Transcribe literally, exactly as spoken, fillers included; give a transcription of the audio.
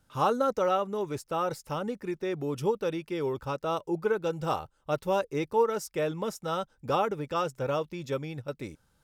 હાલના તળાવનો વિસ્તાર સ્થાનિક રીતે બોઝો તરીકે ઓળખાતા ઉગ્રગંધા અથવા એકોરસ કેલ્મસના ગાઢ વિકાસ ધરાવતી જમીન હતી.